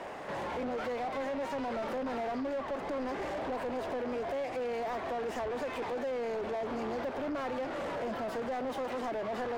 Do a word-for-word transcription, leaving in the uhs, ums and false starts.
y nos llega pues en este momento de manera muy oportuna, lo que nos permite eh, actualizar los equipos de las niñas de primaria. Entonces ya nosotros haremos el